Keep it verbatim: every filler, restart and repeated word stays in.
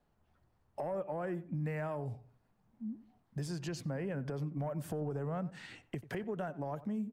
I, I now, this is just me and it doesn't mightn't fall with everyone. If people don't like me,